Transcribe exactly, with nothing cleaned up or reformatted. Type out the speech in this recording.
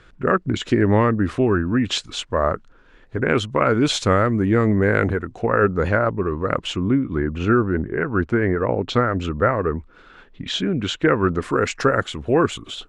Darkness came on before he reached the spot, and as by this time the young man had acquired the habit of absolutely observing everything at all times about him, he soon discovered the fresh tracks of horses.